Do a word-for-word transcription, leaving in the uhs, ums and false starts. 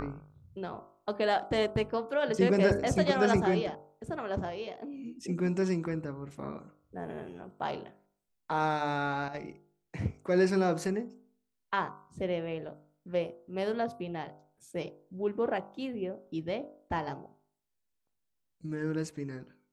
Sí. No, aunque la, te, te compro el hecho de que esa yo no me la sabía. Esa no me la sabía. cincuenta cincuenta, por favor. No, no, no, no, baila. Ay, ¿cuáles son las opciones? A, cerebelo. B, médula espinal. C, bulbo raquídeo. Y D, tálamo. Médula espinal.